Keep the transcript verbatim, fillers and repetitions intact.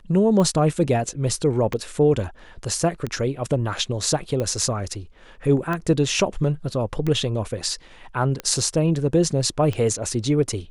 Nor must I forget Mister Robert Forder, the secretary of the National Secular Society, who acted as shopman at our publishing office, and sustained the business by his assiduity.